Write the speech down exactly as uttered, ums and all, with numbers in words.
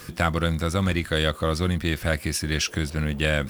tábora, mint az amerikaiakkal az olimpiai felkészülés közben ugye